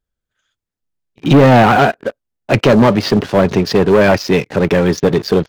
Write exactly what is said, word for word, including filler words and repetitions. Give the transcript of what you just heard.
Yeah, I, again, might be simplifying things here. The way I see it kind of go is that it's sort of